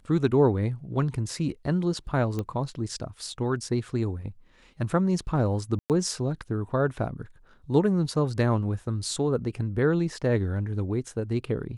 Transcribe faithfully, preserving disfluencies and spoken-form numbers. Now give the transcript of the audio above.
Through the doorway, one can see endless piles of costly stuff stored safely away, and from these piles the boys select the required fabric, loading themselves down with them so that they can barely stagger under the weights that they carry.